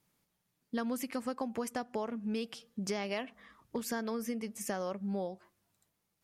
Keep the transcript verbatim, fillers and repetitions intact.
La música fue compuesta por Mick Jagger usando un sintetizador Moog.